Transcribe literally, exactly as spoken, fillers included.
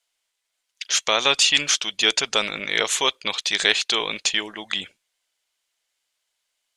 Spalatin studierte dann in Erfurt noch die Rechte und Theologie.